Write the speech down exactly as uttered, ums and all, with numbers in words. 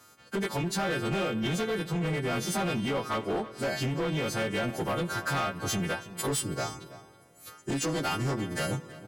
근데 검찰에서는 윤석열 대통령에 대한 수사는 이어가고 네. 김건희 여사에 대한 고발은 각하한 것입니다. 그렇습니다. 일종의 남협인가요?